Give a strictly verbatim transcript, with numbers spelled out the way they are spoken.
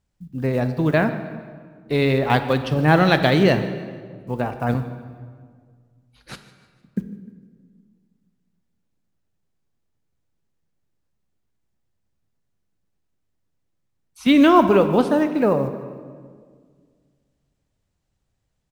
de altura, eh, acolchonaron la caída. Porque hasta... Sí, no, pero vos sabés que lo...